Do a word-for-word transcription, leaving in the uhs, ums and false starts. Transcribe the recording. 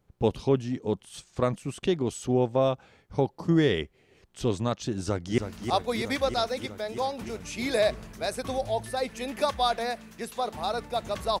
Podchodzi od francuskiego słowa hokue, co znaczy zagier. आपको ये भी बता दें कि पेंगोंग जो झील है वैसे तो वो ऑक्साइड चिन का पार्ट है जिस पर भारत का कब्जा